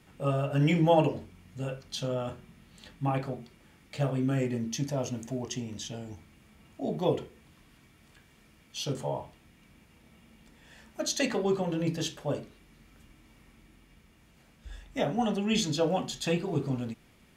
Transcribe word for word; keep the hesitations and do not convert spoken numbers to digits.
uh, a new model that uh, Michael Kelly made in two thousand fourteen, so all good so far. Let's take a look underneath this plate. Yeah, one of the reasons I want to take a look underneath